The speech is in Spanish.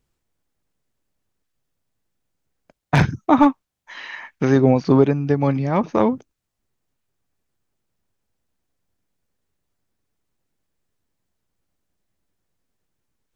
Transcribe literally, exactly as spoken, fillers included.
Así como súper endemoniado, ¿sabes?